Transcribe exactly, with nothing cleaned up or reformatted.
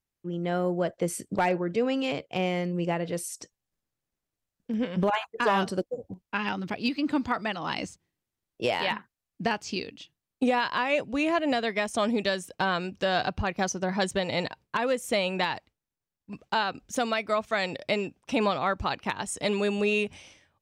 We know what this, why we're doing it, and we got to just mm-hmm. blind it on to the goal. Eye on the front. You can compartmentalize. Yeah. Yeah. That's huge. Yeah. I, we had another guest on who does um the, a podcast with her husband. And I was saying that, um, so my girlfriend and came on our podcast, and when we,